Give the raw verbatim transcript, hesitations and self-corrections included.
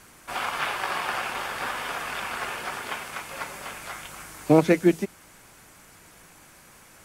consécutif